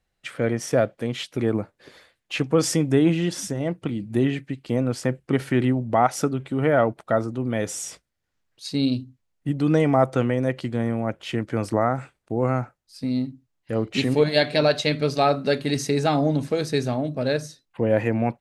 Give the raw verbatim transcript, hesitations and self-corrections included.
Diferenciado, tem estrela. Tipo assim, desde sempre, desde pequeno, eu sempre preferi o Barça do que o Real, por causa do Messi. Sim, E do Neymar também, né, que ganhou uma Champions lá. Porra, sim. é o E time, foi aquela Champions lá daquele seis a um, não foi o seis a um, parece? foi a remontada.